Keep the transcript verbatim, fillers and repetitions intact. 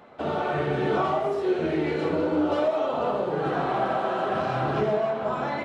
I belong to you.